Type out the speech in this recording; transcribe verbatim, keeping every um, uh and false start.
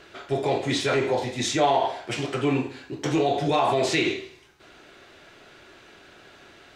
pour qu'on puisse faire une constitution, parce que nous pouvons pouvoir avancer.